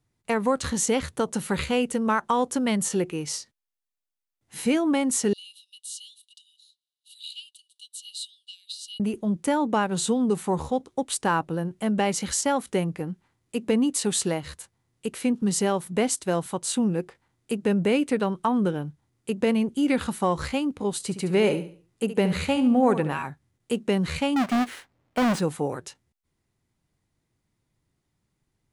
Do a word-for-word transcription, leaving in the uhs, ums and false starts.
Er wordt gezegd dat te vergeten maar al te menselijk is. Veel mensen leven met zelfbedrog, vergetend dat zij zondaars zijn die ontelbare zonden voor God opstapelen en bij zichzelf denken: ik ben niet zo slecht, ik vind mezelf best wel fatsoenlijk, ik ben beter dan anderen, ik ben in ieder geval geen prostituee, ik ben geen moordenaar, ik ben geen dief, enzovoort.